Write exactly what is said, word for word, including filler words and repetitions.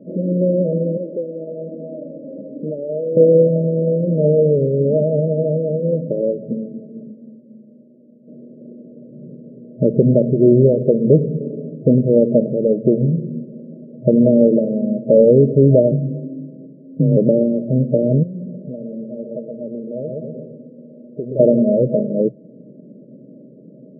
Xin bạch quý Tôn Đức, xin thưa toàn thể đại chúng, hôm nay là tối thứ ba, ngày ba tháng tám năm hai nghìn không trăm hai mươi mốt, chúng ta đang ở tại